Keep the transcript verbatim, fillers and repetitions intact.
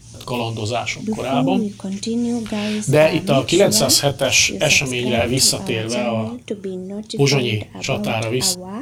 kalandozásom korában. De itt a kilencszázhetes eseményre visszatérve, a pozsonyi csatára vissza,